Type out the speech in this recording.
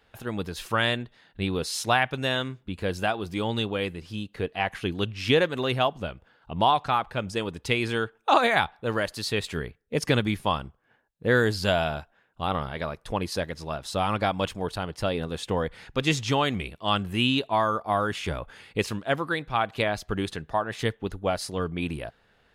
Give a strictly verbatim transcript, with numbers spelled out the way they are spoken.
bathroom with his friend, and he was slapping them because that was the only way that he could actually legitimately help them. A mall cop comes in with a taser. Oh, yeah, the rest is history. It's going to be fun. There's, uh, well, I don't know, I got like twenty seconds left, so I don't got much more time to tell you another story. But just join me on The R R Show. It's from Evergreen Podcast, produced in partnership with Wessler Media.